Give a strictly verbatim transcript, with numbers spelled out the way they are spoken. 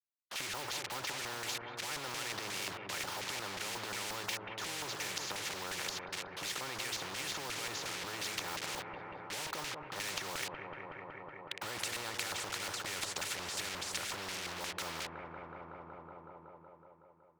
She helps entrepreneurs find the money they need by helping them build their knowledge, tools, and self-awareness. She's going to give some useful advice on raising capital. Welcome and enjoy. All right, today on Cash for Canucks we have Stephanie Sims. Stephanie, welcome.